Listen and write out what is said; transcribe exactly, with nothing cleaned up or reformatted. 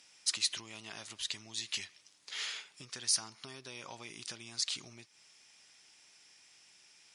strujanja evropske muzike. Interesantno je da je ovaj italijanski umjetnik